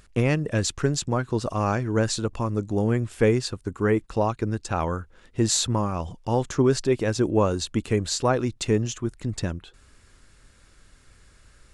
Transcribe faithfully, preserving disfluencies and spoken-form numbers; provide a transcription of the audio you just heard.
And as Prince Michael's eye rested upon the glowing face of the great clock in the tower, his smile, altruistic as it was, became slightly tinged with contempt.